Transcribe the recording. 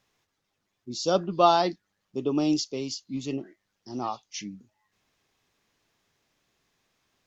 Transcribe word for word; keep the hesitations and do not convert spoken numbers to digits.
We subdivide the domain space using an octree.